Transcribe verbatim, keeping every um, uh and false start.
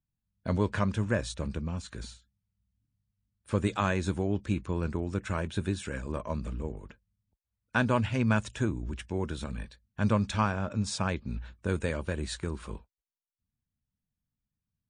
and will come to rest on Damascus. For the eyes of all people and all the tribes of Israel are on the Lord. And on Hamath too, which borders on it, and on Tyre and Sidon, though they are very skillful.